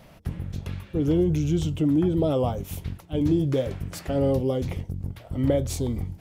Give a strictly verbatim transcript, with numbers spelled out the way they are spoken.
Brazilian Jiu-Jitsu to me is my life. I need that. It's kind of like a medicine